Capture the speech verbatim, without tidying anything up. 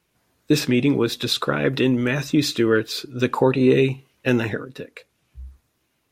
This meeting was described in Matthew Stewart's "The Courtier and the Heretic".